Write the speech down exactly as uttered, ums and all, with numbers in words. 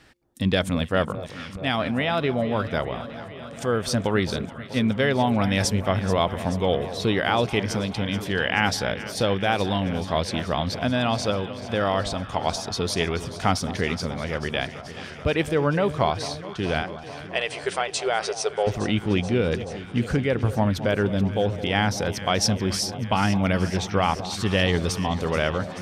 indefinitely forever. Now, in reality, it won't work that well for a simple reason. In the very long run, the S and P five hundred will outperform gold. So you're allocating something to an inferior asset. So that alone will cause huge problems. And then also, there are some costs associated with constantly trading something like every day. But if there were no costs to that, and if you could find two assets that both were equally good, you could get a performance better than both the assets by simply buying whatever just dropped today or this month or whatever,